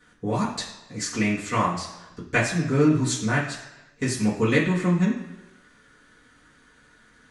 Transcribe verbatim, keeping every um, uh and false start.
What? Exclaimed Franz. The peasant girl who snatched his Mocoletto from him?